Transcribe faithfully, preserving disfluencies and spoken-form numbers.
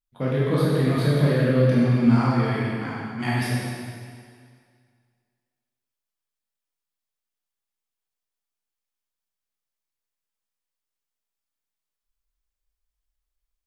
Cualquier cosa que no sepa, ya luego te mando un audio y ah, me avisas.